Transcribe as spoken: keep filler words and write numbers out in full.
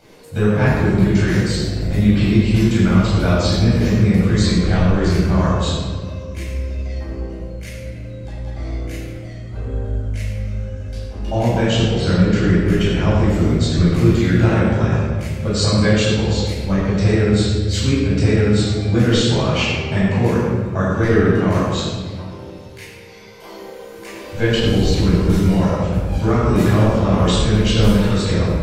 They're packed with nutrients, and you can eat huge amounts without significantly increasing calories and carbs. All vegetables are nutrient-rich and healthy foods to include to your diet plan, but some vegetables, like potatoes, sweet potatoes, winter squash, and corn, are greater in carbs. Vegetables to include more of: broccoli, cauliflower, spinach, tomato, kale,